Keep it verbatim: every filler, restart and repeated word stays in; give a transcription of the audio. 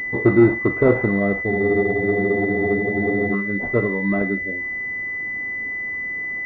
produce percussion rifle instead of a magazine.